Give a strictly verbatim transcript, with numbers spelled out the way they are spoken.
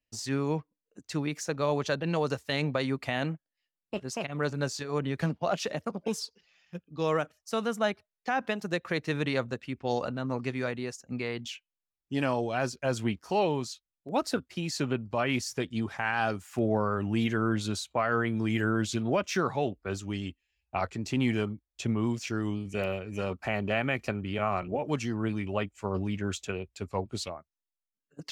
zoo two weeks ago, which I didn't know was a thing, but you can. There's cameras in a zoo and you can watch animals go around. So there's like, tap into the creativity of the people and then they'll give you ideas to engage. You know, as as we close, what's a piece of advice that you have for leaders, aspiring leaders, and what's your hope as we uh, continue to to move through the the pandemic and beyond? What would you really like for leaders to to focus on?